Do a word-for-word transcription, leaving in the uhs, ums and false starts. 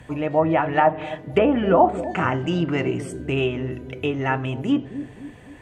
Hoy le voy a hablar de los calibres de la medida